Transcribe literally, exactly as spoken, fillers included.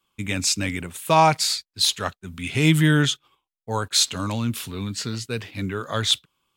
against negative thoughts, destructive behaviors, or external influences that hinder our spiritual